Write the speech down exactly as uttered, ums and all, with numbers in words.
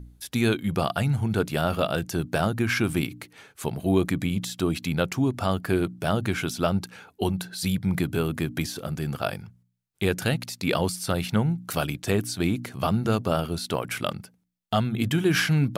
Der über hundert Jahre alte Bergische Weg vom Ruhrgebiet durch die Naturparke Bergisches Land und Siebengebirge bis an den Rhein. Er trägt die Auszeichnung Qualitätsweg Wanderbares Deutschland. Am idyllischen